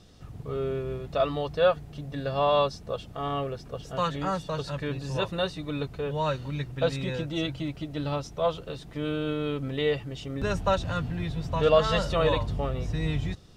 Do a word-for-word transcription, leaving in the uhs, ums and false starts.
تاع الموتور كيدير لها ستطاش واحد ولا ستطاش واحد باسكو بزاف ناس يقول لك واه يقول لك بلي اسكو كيدير كيدير لها ستطاش اسكو مليح ماشي مليح ستطاش واحد بلس و ستطاش واحد لا جيستيون الكترونيك سي جوست